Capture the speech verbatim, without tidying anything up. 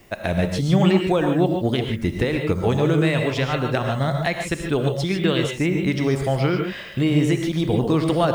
À Matignon, les poids lourds, ou réputés tels comme Bruno Le Maire ou Gérald Darmanin, accepteront-ils de rester et de jouer franc jeu? Les équilibres gauche-droite